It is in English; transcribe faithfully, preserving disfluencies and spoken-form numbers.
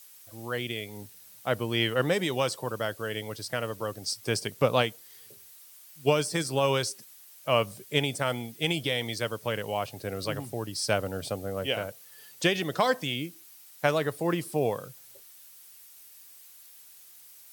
rating, I believe, or maybe it was quarterback rating, which is kind of a broken statistic, but like was his lowest of any time, any game he's ever played at Washington. It was like mm-hmm. a forty-seven or something like yeah. that. J J McCarthy had like a forty-four.